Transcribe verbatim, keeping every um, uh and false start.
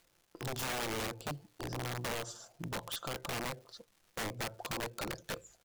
Mizumuraki is a member of Boxcar Comics, a webcomic collective.